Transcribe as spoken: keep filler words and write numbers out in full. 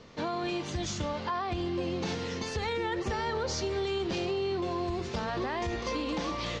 头一次说爱你，虽然在我心里你无法代替。